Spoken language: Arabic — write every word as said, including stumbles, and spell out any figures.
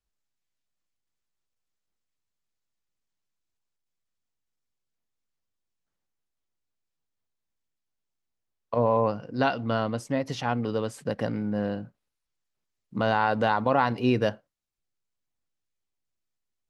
اه لا، ما ما سمعتش عنه ده، بس ده كان، ما ده عبارة عن ايه ده؟